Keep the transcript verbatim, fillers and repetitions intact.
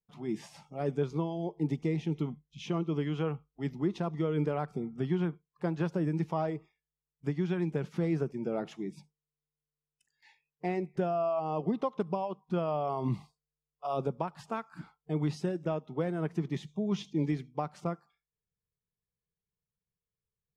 with, right? There's no indication to show to the user with which app you're interacting. The user can just identify the user interface that interacts with. And uh, we talked about um, uh, the backstack, and we said that when an activity is pushed in this backstack,